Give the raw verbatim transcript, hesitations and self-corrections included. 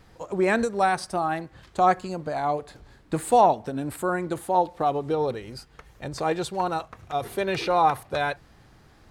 We ended last time talking about default and inferring default probabilities. And so I just want to uh, finish off that